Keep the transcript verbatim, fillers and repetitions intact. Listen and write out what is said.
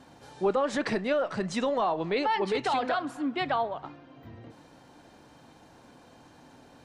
我当时肯定很激动啊，我没我没找詹姆斯，你别找我了。